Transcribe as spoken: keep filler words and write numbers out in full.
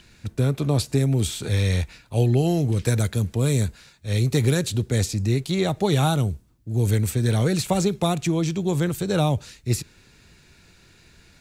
Portanto, nós temos, é, ao longo até da campanha, é, integrantes do P S D que apoiaram o governo federal. Eles fazem parte hoje do governo federal. Esse